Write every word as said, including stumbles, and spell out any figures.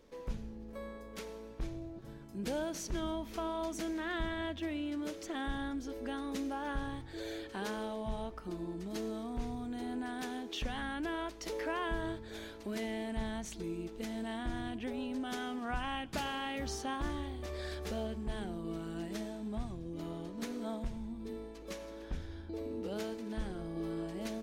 The snow falls and I dream of times have gone by. I walk home alone and I try not to cry. When I sleep and I dream I'm right by your side. But now I am all, all alone. But now I am